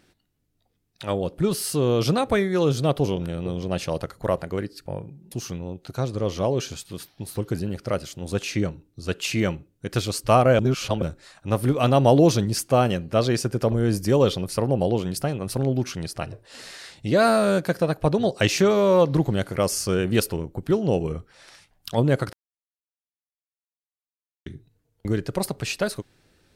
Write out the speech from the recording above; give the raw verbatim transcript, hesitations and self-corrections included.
Вот. Плюс жена появилась, жена тоже мне уже начала так аккуратно говорить, типа, слушай, ну ты каждый раз жалуешься, что ну, столько денег тратишь, ну зачем, зачем? Это же старая мышь, она, влю... она моложе не станет, даже если ты там ее сделаешь, она все равно моложе не станет, она все равно лучше не станет. Я как-то так подумал, а еще друг у меня как раз Весту купил новую, он мне как-то говорит, ты просто посчитай, сколько